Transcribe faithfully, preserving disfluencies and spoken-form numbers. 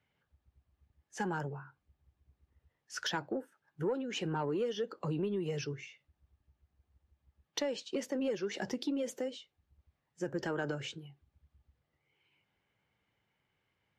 Zamarła. Z krzaków wyłonił się mały jeżyk o imieniu Jerzuś. — Cześć, jestem Jerzuś, a ty kim jesteś? — zapytał radośnie.